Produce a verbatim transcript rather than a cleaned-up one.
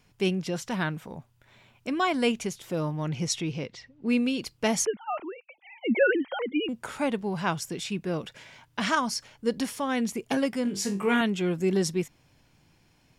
being just a handful. In my latest film on History Hit, we meet Bess and go inside the incredible house that she built, a house that defines the elegance and grandeur of the Elizabethan.